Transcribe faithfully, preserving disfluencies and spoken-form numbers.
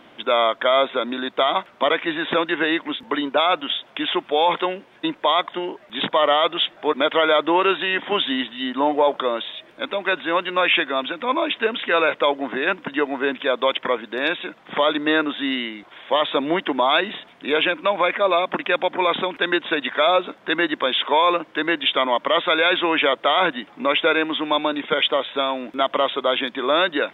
da Casa Militar para aquisição de veículos blindados que suportam impacto disparados por metralhadoras e fuzis de longo alcance. Então, quer dizer, onde nós chegamos? Então, nós temos que alertar o governo, pedir ao governo que adote providência, fale menos e faça muito mais, e a gente não vai calar, porque a população tem medo de sair de casa, tem medo de ir para a escola, tem medo de estar numa praça. Aliás, hoje à tarde, nós teremos uma manifestação na Praça da Gentilândia,